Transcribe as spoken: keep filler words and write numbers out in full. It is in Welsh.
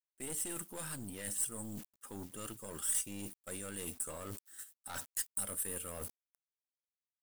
Beth yw'r gwahaniaeth rhwng powdr golchi biolegol ac arferol?